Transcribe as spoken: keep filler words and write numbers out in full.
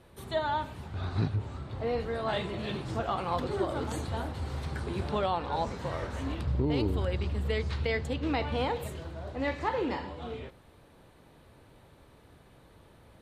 Stuff. I didn't realize that you put on all the clothes. But you put on all the clothes. Ooh. Thankfully, because they're they're taking my pants and they're cutting them.